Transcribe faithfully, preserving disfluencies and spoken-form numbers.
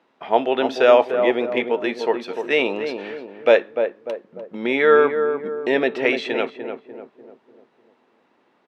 humbled himself, giving people these sorts of things, but mere imitation of